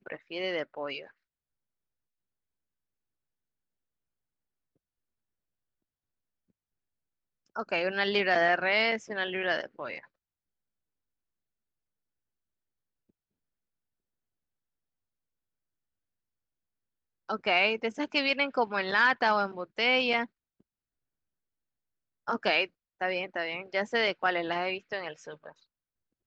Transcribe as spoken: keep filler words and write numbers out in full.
Prefiere de pollo. Ok, una libra de res y una libra de pollo. Ok, de esas que vienen como en lata o en botella. Ok, está bien, está bien. Ya sé de cuáles las he visto en el súper.